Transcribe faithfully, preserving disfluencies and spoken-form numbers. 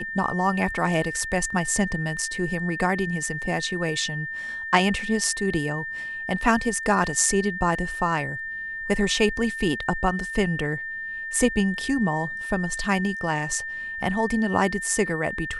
Not long after I had expressed my sentiments to him regarding his infatuation, I entered his studio and found his goddess seated by the fire, with her shapely feet up on the fender, sipping kümmel from a tiny glass and holding a lighted cigarette between